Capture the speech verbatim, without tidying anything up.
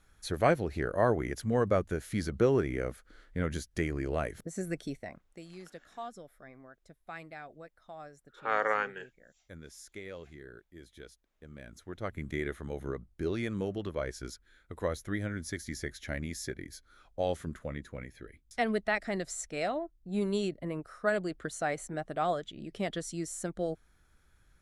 survival here, are we? It's more about the feasibility of, you know, just daily life. This is the key thing. They used a causal framework to find out what caused the change in behavior. And the scale here is just immense. We're talking data from over a billion mobile devices across three hundred sixty-six Chinese cities, all from twenty twenty-three. And with that kind of scale, you need an incredibly precise methodology. You can't just use simple